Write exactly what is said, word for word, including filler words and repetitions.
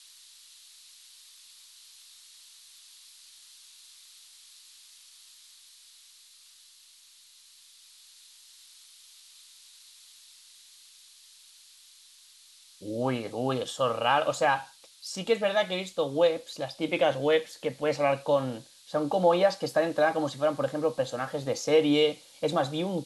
Uy, uy, eso es raro. O sea, sí que es verdad que he visto webs, las típicas webs que puedes hablar con. Son como ellas que están entrenadas como si fueran, por ejemplo, personajes de serie. Es más, vi un